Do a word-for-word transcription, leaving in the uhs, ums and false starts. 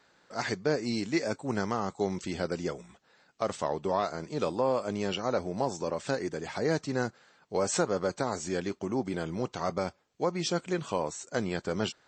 أحبائي، لأكون معكم في هذا اليوم أرفع دعاء إلى الله أن يجعله مصدر فائدة لحياتنا وسبب تعزية لقلوبنا المتعبة، وبشكل خاص أن يتمجد